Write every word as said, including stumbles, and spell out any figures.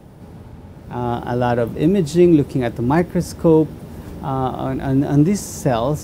Uh, a lot of imaging, looking at the microscope uh, on, on, on these cells.